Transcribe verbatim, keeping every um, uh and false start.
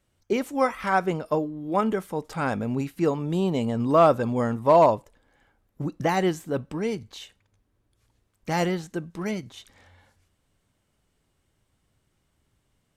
If we're having a wonderful time and we feel meaning and love and we're involved, we, that is the bridge. That is the bridge.